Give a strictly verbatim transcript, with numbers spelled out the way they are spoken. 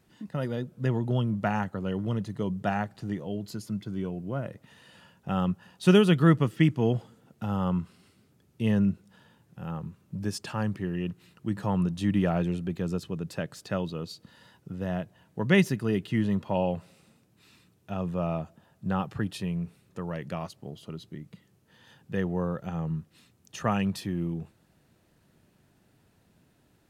kind of like they, they were going back, or they wanted to go back to the old system, to the old way. Um, so there was a group of people um, in um, this time period. We call them the Judaizers because that's what the text tells us, that were basically accusing Paul of uh, not preaching the right gospel, so to speak. They were um, trying to